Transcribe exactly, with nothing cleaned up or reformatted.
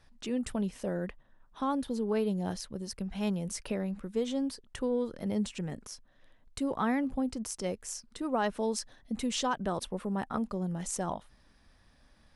June twenty-third, Hans was awaiting us with his companions carrying provisions, tools, and instruments. Two iron-pointed sticks, two rifles, and two shot belts were for my uncle and myself.